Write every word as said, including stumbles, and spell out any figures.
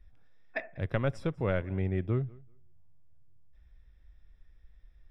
Ouais. Euh, comment tu fais pour arrimer les deux?